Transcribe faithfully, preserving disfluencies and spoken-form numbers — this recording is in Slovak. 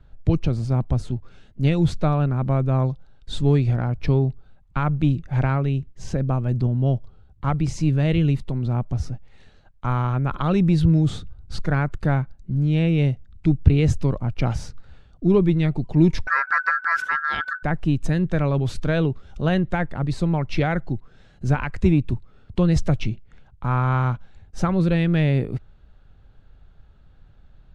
počas zápasu neustále nabádal svojich hráčov, aby hrali sebavedomo, aby si verili v tom zápase. A na alibizmus skrátka nie je tu priestor a čas. Urobiť nejakú kľúčku, taký center alebo strelu, len tak, aby som mal čiarku za aktivitu, to nestačí. A samozrejme